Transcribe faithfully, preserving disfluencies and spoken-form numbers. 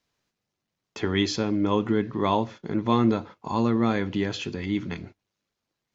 Teresa, Mildred, Ralph, and Wanda all arrived yesterday evening.